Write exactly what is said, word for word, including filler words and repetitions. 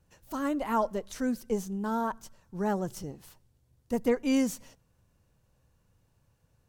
Find out that truth is not relative, that there is